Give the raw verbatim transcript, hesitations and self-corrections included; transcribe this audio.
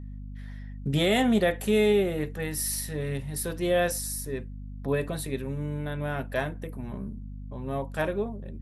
Bien, mira que pues eh, estos días eh, pude conseguir una nueva vacante, como un, un nuevo cargo.